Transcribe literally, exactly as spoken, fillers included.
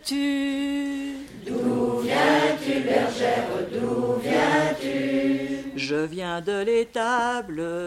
Tu D'où viens-tu, bergère, d'où viens-tu? Je viens de l'étable.